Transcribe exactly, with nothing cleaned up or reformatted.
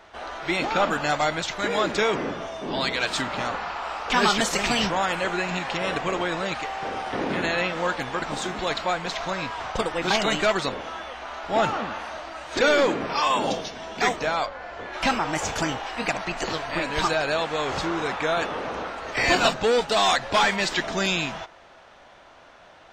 Being covered now by Mister Clean, one, two. Only got a two count. Come on, Mister Clean. Trying everything he can to put away Link. And that ain't working. Vertical suplex by Mister Clean. Put away Mister Clean covers him. One, two. Oh, kicked out. Come on, Mister Clean. You got to beat the little green. And there's pump. That elbow to the gut. And the bulldog by Mister Clean.